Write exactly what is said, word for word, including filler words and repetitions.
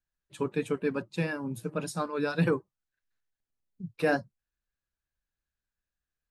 छोटे छोटे बच्चे हैं उनसे परेशान हो जा रहे हो क्या?